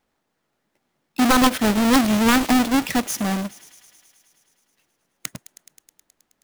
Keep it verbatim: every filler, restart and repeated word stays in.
Il est le frère aîné du joueur Andrew Kratzmann.